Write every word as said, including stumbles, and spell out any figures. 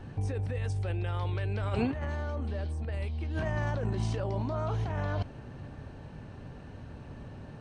to this phenomenon. Now let's make it loud and show them all how.